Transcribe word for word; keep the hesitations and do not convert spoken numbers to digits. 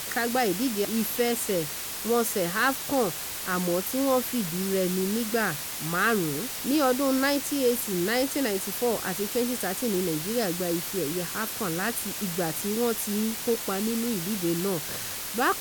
kágbá ìdíje ìfẹsẹ̀wọnsẹ̀ AFCON àmọ́ tí wọ́n fìdí rẹmi nígbà márùn-ún. Ní ọdún nineteen eighty, nineteen ninety-four àti twenty thirteen ní Nàìjíríà gba ife ẹ̀yẹ AFCON láti ìgbà tí wọ́n ti ń kópa nínú ìdíje náà. Bákan